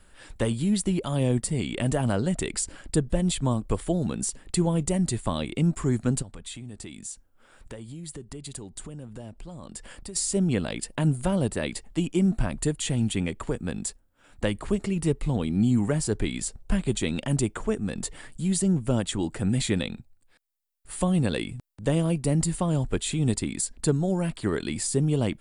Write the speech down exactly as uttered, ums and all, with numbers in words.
They use the I O T and analytics to benchmark performance to identify improvement opportunities. They use the digital twin of their plant to simulate and validate the impact of changing equipment. They quickly deploy new recipes, packaging and equipment using virtual commissioning. Finally, they identify opportunities to more accurately simulate